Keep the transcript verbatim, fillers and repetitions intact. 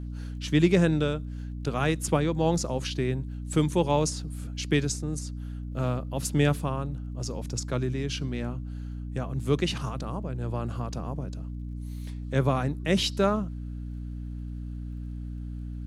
Schwierige Hände, drei, zwei Uhr morgens aufstehen, fünf Uhr raus spätestens äh, aufs Meer fahren, also auf das Galiläische Meer. Ja, und wirklich hart arbeiten. Er war ein harter Arbeiter. Er war ein echter